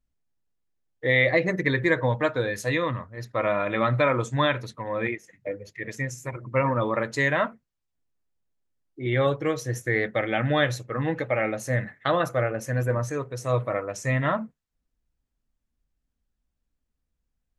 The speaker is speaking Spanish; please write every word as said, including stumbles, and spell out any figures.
Eh, hay gente que le tira como plato de desayuno, es para levantar a los muertos, como dicen, a los que recién se están recuperando una borrachera, y otros este, para el almuerzo, pero nunca para la cena. Jamás para la cena, es demasiado pesado para la cena.